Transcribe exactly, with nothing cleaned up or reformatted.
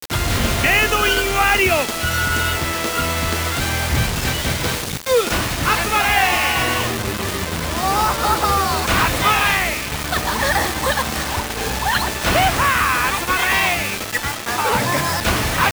メイドインワリオ、集まれ